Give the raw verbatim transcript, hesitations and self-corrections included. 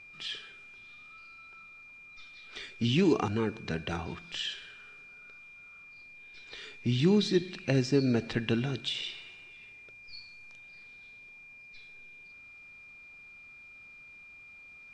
You are not the doubt. Use it as a methodology.